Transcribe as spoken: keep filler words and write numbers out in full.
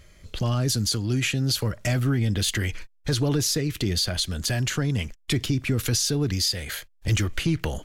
Supplies and solutions for every industry, as well as safety assessments and training to keep your facilities safe and your people